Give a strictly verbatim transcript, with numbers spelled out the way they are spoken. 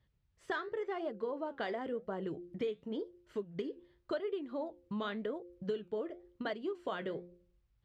సాంప్రదాయ గోవా కళారూపాలు దేఖ్ని, ఫుగ్డి, కొరిడిన్హో, మాండో, దుల్పోడ్ మరియు ఫాడో.